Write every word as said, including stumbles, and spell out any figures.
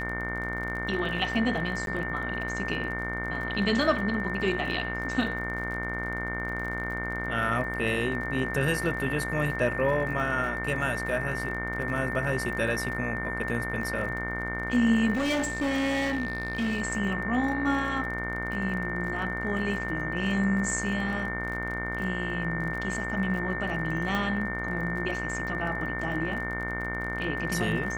Y bueno, y la gente también es súper amable, así que nada, intentando aprender un poquito de italiano. Ah, ok. Y entonces lo tuyo es como visitar Roma. ¿Qué más? ¿Qué, vas a, qué más vas a visitar así como o qué tienes pensado? Eh, voy a hacer, eh, sí, Roma, eh, Nápoles, Florencia, eh, quizás también me voy para Milán, como un viajecito acá por Italia, eh, que tengo sí.